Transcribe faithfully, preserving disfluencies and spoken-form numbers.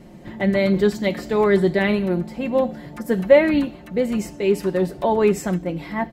And then just next door is a dining room table. It's a very busy space where there's always something happening.